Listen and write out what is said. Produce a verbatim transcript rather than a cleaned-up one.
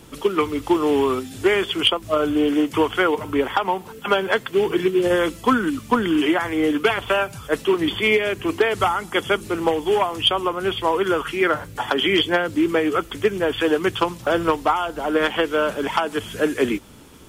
كلهم يكونوا لاباس وان شاء الله اللي توفاوا ربي يرحمهم. اما ناكدوا اللي كل كل يعني البعثه التونسيه تتابع عن كثب الموضوع، وان شاء الله ما نسمعوا الا الخير حجيجنا بما يؤكد لنا سلامتهم انهم بعاد على هذا الحادث الاليم.